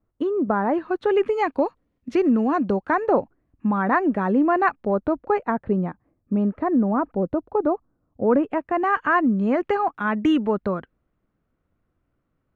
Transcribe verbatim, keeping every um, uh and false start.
ᱤᱧ ᱵᱟᱲᱟᱭ ᱦᱚᱪᱚ ᱞᱤᱫᱤᱧᱟ ᱠᱚ ᱡᱮ ᱱᱚᱶᱟ ᱫᱳᱠᱟᱱ ᱫᱚ ᱢᱟᱲᱟᱝ ᱜᱟᱹᱞᱤᱢᱟᱱᱟᱜ ᱯᱚᱛᱚᱵ ᱠᱚᱭ ᱟᱹᱠᱷᱨᱤᱧᱟ, ᱢᱮᱱᱠᱷᱟᱱ ᱱᱚᱶᱟ ᱯᱚᱛᱚᱵ ᱠᱚᱫᱚ ᱚᱲᱮᱡ ᱟᱠᱟᱱᱟ ᱟᱨ ᱧᱮᱞ ᱛᱮᱦᱚᱸ ᱟᱹᱰᱤ ᱵᱚᱛᱚᱨ ᱾